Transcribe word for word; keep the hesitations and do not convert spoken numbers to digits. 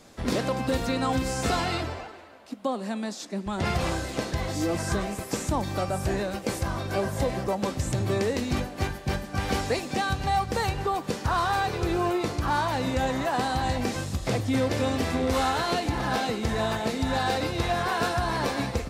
É tão potente e não sei que bola remexe que irmã. E eu sinto que sol cada vez é o fogo do amor que incendeia. Vem cá meu dengo, ai ui ui, ai ai ai. É que eu canto ai ai ai ai ai.